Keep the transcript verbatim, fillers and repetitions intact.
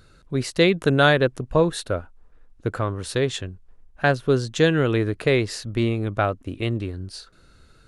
We stayed the night at the posta, the conversation, as was generally the case, being about the Indians.